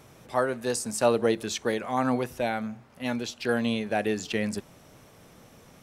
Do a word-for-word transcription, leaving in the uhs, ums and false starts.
part of this and celebrate this great honor with them and this journey that is Jane's.